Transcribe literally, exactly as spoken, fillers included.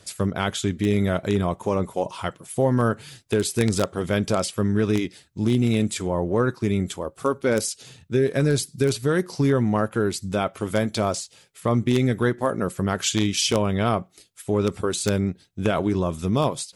from actually being a, you know, a quote unquote high performer. There's things that prevent us from really leaning into our work, leaning into our purpose. There, and there's, there's very clear markers that prevent us from being a great partner, from actually showing up for the person that we love the most.